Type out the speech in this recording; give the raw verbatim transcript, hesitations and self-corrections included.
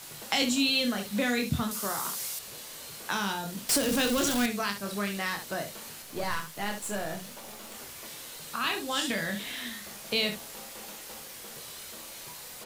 edgy and like very punk rock. Um, so if I wasn't wearing black, I was wearing that. But yeah, that's a. Uh... I wonder if